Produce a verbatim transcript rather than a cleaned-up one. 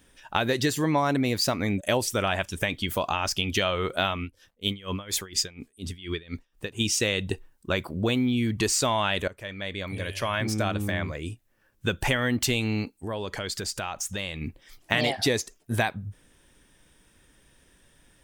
Uh, that just reminded me of something else that I have to thank you for asking Joe um, in your most recent interview with him, that he said, like, when you decide, okay, maybe I'm yeah. going to try and start a family, the parenting roller coaster starts then. And yeah. it just, that